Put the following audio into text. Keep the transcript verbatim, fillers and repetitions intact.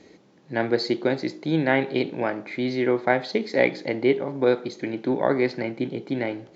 Number sequence IS T nine eight one three Zero five six X and Date of birth IS twenty two August nineteen eighty nine